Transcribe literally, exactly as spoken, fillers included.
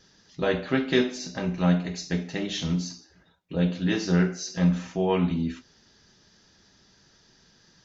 Like crickets and like expectations, like lizards and four-leaf